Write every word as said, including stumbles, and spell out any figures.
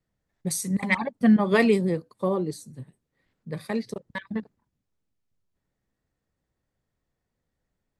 بس ان انا عرفت انه غالي خالص ده. دخلت وأنا عارف-